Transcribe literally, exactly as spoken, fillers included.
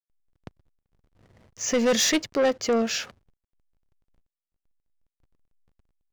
совершить платеж